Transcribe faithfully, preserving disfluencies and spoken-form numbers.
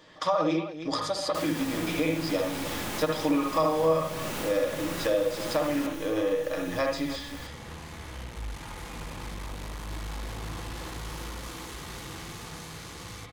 قهوة مختصة في الفيديو جيمز، يعني تدخل القهوة تستعمل الهاتف